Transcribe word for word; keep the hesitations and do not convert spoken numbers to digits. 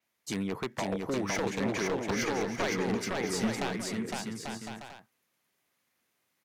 警也会保护受审者不受坏人侵犯。